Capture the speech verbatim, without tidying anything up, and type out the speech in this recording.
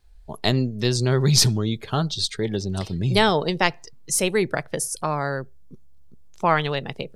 Well, and there's no reason where you can't just treat it as another meal. No, in fact, savory breakfasts are far and away my favorite.